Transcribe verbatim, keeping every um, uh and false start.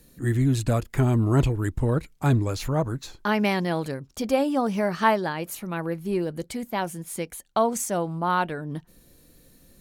Reviews dot com Rental Report. I'm Les Roberts. I'm Ann Elder. Today you'll hear highlights from our review of the two thousand six Oh So Modern